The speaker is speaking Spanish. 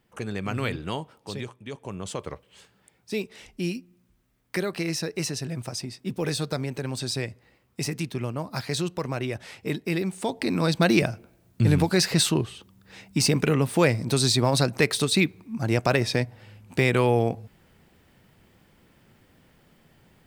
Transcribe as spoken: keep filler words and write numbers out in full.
en el Emmanuel, ¿no? Con sí. Dios, Dios con nosotros. Sí, y creo que ese, ese es el énfasis. Y por eso también tenemos ese, ese título, ¿no? A Jesús por María. El, el enfoque no es María, el uh-huh. enfoque es Jesús. Y siempre lo fue. Entonces, si vamos al texto, sí, María aparece, pero